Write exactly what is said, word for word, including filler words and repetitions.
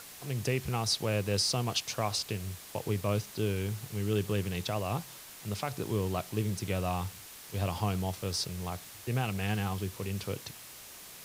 something deep in us where there's so much trust in what we both do, and we really believe in each other. And the fact that we were like living together, we had a home office, and like the amount of man hours we put into it to